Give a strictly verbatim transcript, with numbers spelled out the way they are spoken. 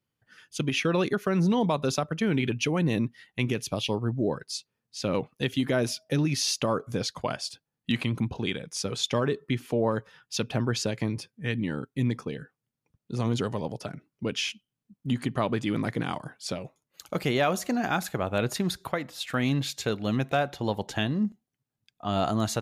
So be sure to let your friends know about this opportunity to join in and get special rewards. So if you guys at least start this quest, you can complete it. So start it before September second and you're in the clear, as long as you're over level ten, which you could probably do in like an hour. So, okay. Yeah. I was going to ask about that. It seems quite strange to limit that to level ten, uh, unless that's